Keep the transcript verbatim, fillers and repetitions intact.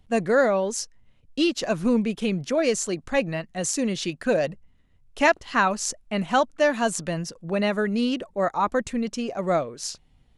The girls, each of whom became joyously pregnant as soon as she could, kept house and helped their husbands whenever need or opportunity arose.